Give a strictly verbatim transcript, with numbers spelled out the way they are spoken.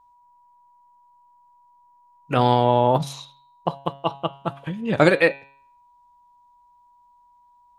No. A ver, eh,